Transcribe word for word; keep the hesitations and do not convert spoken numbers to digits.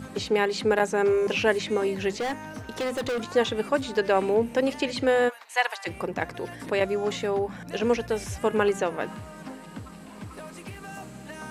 Śmialiśmy razem, drżeliśmy o ich życie i kiedy zaczęły dzieci nasze wychodzić do domu, to nie chcieliśmy zerwać tego kontaktu. Pojawiło się, że może to sformalizować.